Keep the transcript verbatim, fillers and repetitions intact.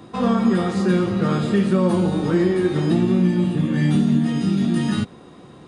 On yourself, 'cause she's always a woman to me.